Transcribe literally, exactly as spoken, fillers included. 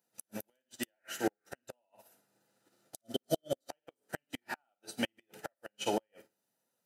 and wedge the actual print off. And depending on the type of print you have, this may be the preferential way of